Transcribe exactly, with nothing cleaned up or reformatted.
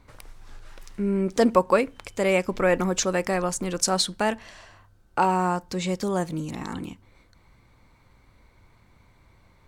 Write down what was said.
ten pokoj, který jako pro jednoho člověka je vlastně docela super, a to, že je to levný reálně.